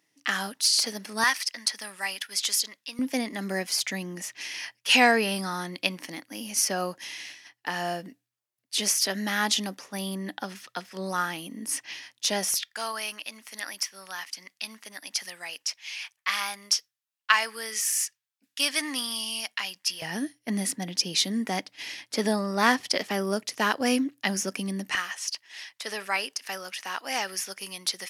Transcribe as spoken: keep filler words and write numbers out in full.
Out to the left and to the right was just an infinite number of strings carrying on infinitely. So uh, just imagine a plane of, of lines just going infinitely to the left and infinitely to the right. And I was given the idea in this meditation that to the left, if I looked that way, I was looking in the past. To the right, if I looked that way, I was looking into the